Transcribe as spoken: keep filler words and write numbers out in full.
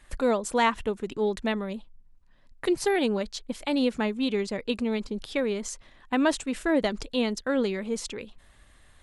The girls laughed over the old memory, concerning which, if any of my readers are ignorant and curious, I must refer them to Anne's earlier history.